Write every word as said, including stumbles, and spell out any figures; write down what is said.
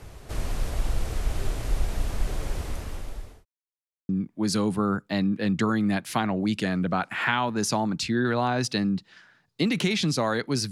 was over and and during that final weekend about how this all materialized, and indications are it was